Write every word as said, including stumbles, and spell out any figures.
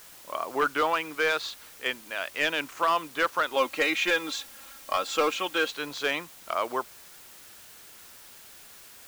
Uh, we're doing this in, uh, in and from different locations, uh, social distancing. Uh, we're